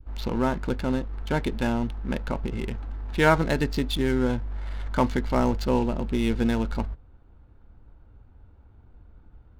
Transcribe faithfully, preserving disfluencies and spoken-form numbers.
So right click on it, drag it down, make copy here. If you haven't edited your uh, config file at all, that'll be a vanilla copy.